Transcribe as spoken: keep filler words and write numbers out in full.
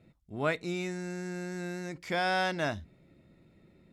وإن كان